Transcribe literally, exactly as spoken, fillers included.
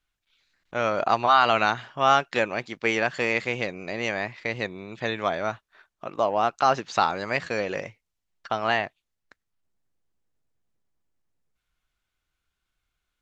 เอออาม่าเรานะว่าเกิดมากี่ปีแล้วเคยเคยเห็นไอ้นี่ไหมเคยเห็นแผ่นดินไหวป่ะเขาบอกว่าเก้าสิบสามยังไม่เคยเลยครั้งแรก